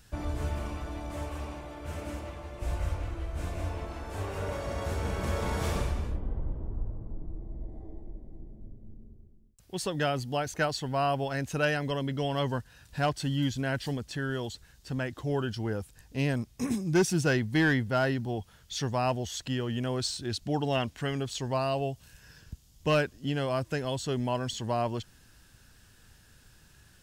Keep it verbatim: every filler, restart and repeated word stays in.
What's up guys, Black Scout Survival, and today I'm going to be going over how to use natural materials to make cordage with. And this is a very valuable survival skill. You know, it's, it's borderline primitive survival, but you know, I think also modern survivalists